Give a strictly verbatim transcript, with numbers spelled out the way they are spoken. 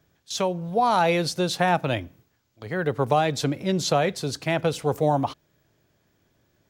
So why is this happening? We're here to provide some insights as campus reform